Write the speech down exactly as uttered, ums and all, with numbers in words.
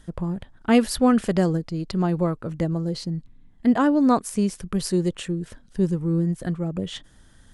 Part. I have sworn fidelity to my work of demolition, and I will not cease to pursue the truth through the ruins and rubbish.